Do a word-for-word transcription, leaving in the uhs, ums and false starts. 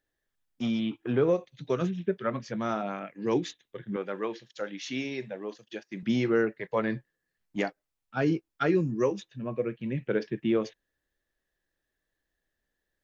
Y luego, ¿tú conoces este programa que se llama Roast? Por ejemplo, The Roast of Charlie Sheen, The Roast of Justin Bieber, que ponen, ya, hay, hay un roast, no me acuerdo quién es, pero este tío